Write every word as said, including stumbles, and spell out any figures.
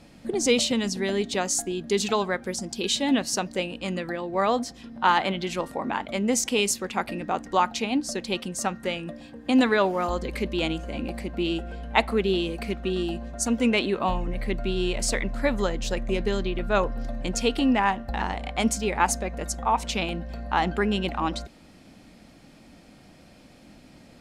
Tokenization is really just the digital representation of something in the real world uh, in a digital format. In this case, we're talking about the blockchain, so taking something in the real world. It could be anything. It could be equity, it could be something that you own, it could be a certain privilege like the ability to vote, and taking that uh, entity or aspect that's off-chain uh, and bringing it onto the